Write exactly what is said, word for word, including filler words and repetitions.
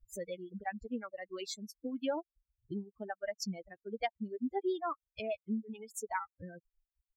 del Gran Torino Graduation Studio, in collaborazione tra il Politecnico di Torino e l'Università eh,